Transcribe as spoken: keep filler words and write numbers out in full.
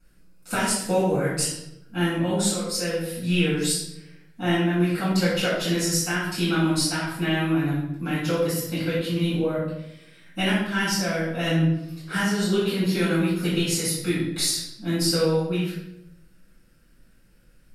Fast forward um, all sorts of years, um, and we come to our church, and as a staff team, I'm on staff now, and I'm, my job is to think about community work. And our pastor um, has us looking through on a weekly basis books, and so we've